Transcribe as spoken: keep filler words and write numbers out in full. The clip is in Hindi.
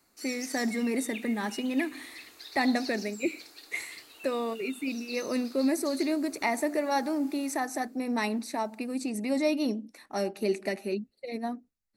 फिर सर जो मेरे सर पे नाचेंगे ना, तांडव कर देंगे। तो इसीलिए उनको मैं सोच रही हूँ कुछ ऐसा करवा दूँ कि साथ साथ में माइंड शार्प की कोई चीज़ भी हो जाएगी और खेल का खेल भी हो जाएगा।